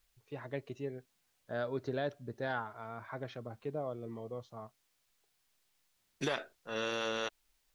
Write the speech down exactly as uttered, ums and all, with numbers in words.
في حاجات كتير. آه، اوتيلات بتاع آه، حاجة شبه كده ولا الموضوع صعب؟ لا،